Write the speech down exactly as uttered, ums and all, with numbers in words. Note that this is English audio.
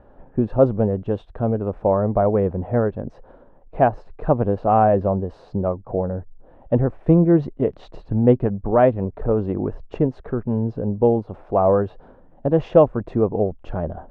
whose husband had just come into the farm by way of inheritance, cast covetous eyes on this snug corner, and her fingers itched to make it bright and cozy with chintz curtains and bowls of flowers and a shelf or two of old china.